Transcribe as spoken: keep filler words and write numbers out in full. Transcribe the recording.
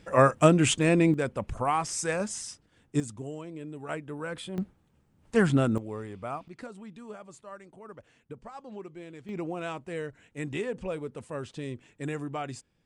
are understanding that the process is going in the right direction, there's nothing to worry about because we do have a starting quarterback. The problem would have been if he'd have went out there and did play with the first team and everybody's